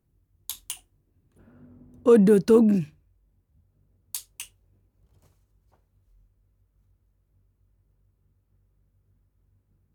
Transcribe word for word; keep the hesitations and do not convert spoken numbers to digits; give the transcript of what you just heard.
Odò tó gùn.